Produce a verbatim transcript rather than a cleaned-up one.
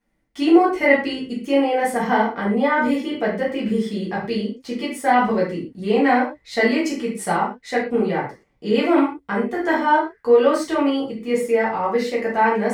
कीमोथेरपि इत्यनेन सह अन्याभिः पद्धतिभिः अपि चिकित्सा भवति येन शल्यचिकित्सा शक्नुयात्, एवम् अन्ततः कोलोस्टोमी इत्यस्य आवश्यकता न स्यात्।